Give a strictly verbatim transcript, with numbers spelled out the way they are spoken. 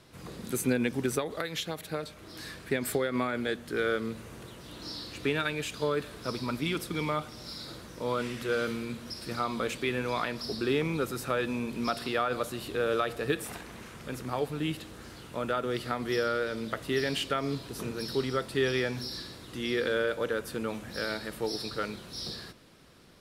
das eine, eine gute Saugeigenschaft hat. Wir haben vorher mal mit ähm, Späne eingestreut, da habe ich mal ein Video zu gemacht. Und ähm, wir haben bei Späne nur ein Problem, das ist halt ein Material, was sich äh, leicht erhitzt, wenn es im Haufen liegt. Und dadurch haben wir einen Bakterienstamm, das sind, sind Kolibakterien, die äh, Euterentzündung äh, hervorrufen können.